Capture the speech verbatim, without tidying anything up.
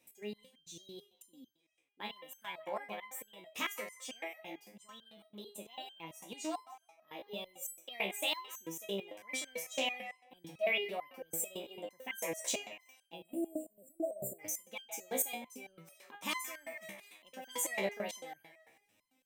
three G P. My name is Kyle Borg, and I'm sitting in the pastor's chair, and joining me today, as usual, uh, is Aaron Sams, who's sitting in the parishioner's chair, and Barry York, who is sitting in the professor's chair. And you, listeners, get to listen to a pastor, a professor, and a parishioner